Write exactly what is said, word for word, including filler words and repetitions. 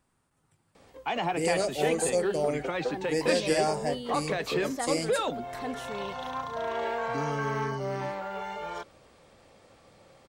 I know how to catch the shake taker when he tries to take this shit. I'll catch him on film.